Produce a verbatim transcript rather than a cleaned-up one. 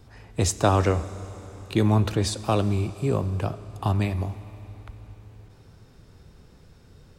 Estaĵo, kiu montris al mi iom da amemo.